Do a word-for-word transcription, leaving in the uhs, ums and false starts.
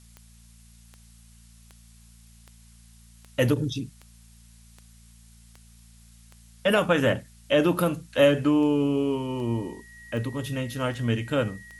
É do continente. É, não, pois é. É do, can... é do. É do continente norte-americano?